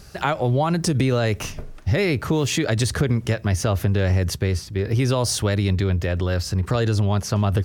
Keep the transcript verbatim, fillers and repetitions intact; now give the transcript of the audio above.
I wanted to be like, hey, cool shoot. I just couldn't get myself into a headspace to be. He's all sweaty and doing deadlifts, and he probably doesn't want some other